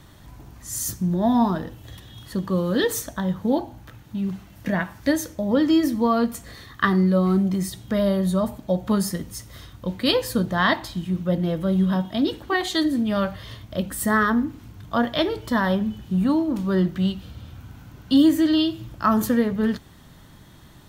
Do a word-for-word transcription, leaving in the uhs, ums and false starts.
small. So girls, I hope you practice all these words and learn these pairs of opposites. Okay, so that you, whenever you have any questions in your exam or any time, you will be easily answerable.